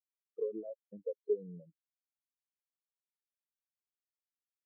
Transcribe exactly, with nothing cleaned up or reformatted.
pro-life entertainment.